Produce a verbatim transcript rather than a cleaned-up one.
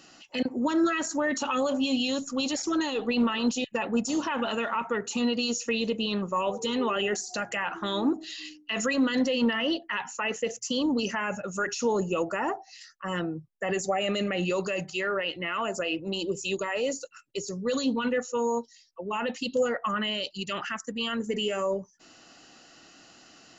And one last word to all of you youth, we just want to remind you that we do have other opportunities for you to be involved in while you're stuck at home. Every Monday night at five fifteen, we have virtual yoga. Um, that is why I'm in my yoga gear right now as I meet with you guys. It's really wonderful. A lot of people are on it. You don't have to be on video.